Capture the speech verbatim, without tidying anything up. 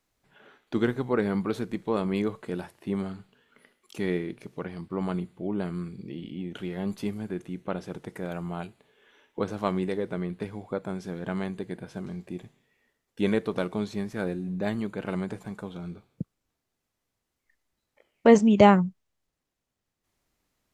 ¿Tú crees que, por ejemplo, ese tipo de amigos que lastiman, que, que por ejemplo, manipulan y, y riegan chismes de ti para hacerte quedar mal, o esa familia que también te juzga tan severamente que te hace mentir, tiene total conciencia del daño que realmente están causando? Pues mira,